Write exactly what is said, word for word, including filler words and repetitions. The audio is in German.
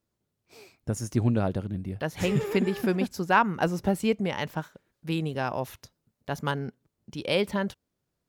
Das ist die Hundehalterin in dir. Das hängt, finde ich, für mich zusammen. Also es passiert mir einfach weniger oft, dass man die Eltern